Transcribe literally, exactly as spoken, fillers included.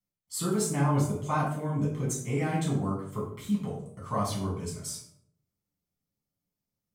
ServiceNow is the platform that puts A I to work for people across your business.